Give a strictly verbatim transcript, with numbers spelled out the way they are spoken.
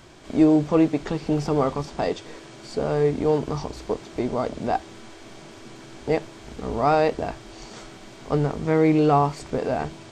you'll probably be clicking somewhere across the page. So you want the hotspot to be right there. Yep, right there. On that very last bit there.